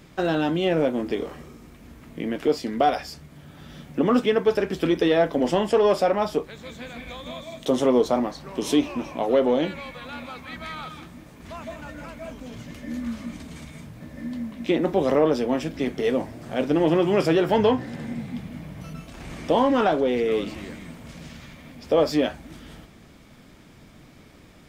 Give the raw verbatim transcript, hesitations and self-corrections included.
A la mierda contigo. Y me quedo sin balas. Lo malo es que yo no puedo traer pistolita ya. Como son solo dos armas. Son solo dos armas. Pues sí, a huevo, eh. ¿Qué? No puedo agarrar balas de one shot. ¿Qué pedo? A ver, tenemos unos números allá al fondo. Tómala, güey. Está vacía.